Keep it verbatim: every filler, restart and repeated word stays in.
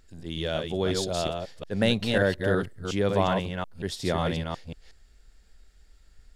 the uh, voice of the main character, Giovanni Cristiani.